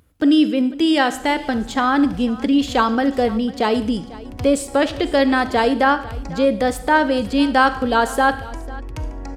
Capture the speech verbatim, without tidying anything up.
भनीविनती आस्तै पन्छान गिनतरी शामल करनी चाहिदी ते स्पश्ट करना चाहिदा जे दस्तावेजें दा खुलासा